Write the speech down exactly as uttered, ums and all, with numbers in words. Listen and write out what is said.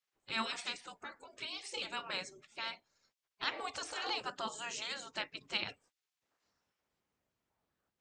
Eu achei super compreensível mesmo, porque é muita saliva todos os dias, o tempo inteiro.